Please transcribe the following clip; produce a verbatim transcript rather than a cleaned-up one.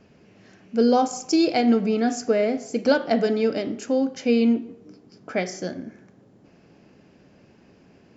Velocity at Novena Square Siglap Avenue and Cochrane Crescent